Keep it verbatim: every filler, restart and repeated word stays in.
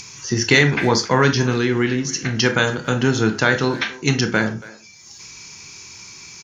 This game was originally released in Japan under the title In Japan.